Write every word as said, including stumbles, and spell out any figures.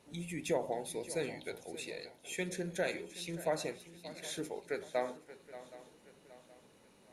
依据教皇所赠予的头衔，宣称占有新发现土地是否正当？